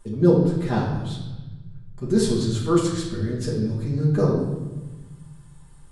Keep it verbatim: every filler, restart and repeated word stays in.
and milked cows, but this was his first experience at milking a goat.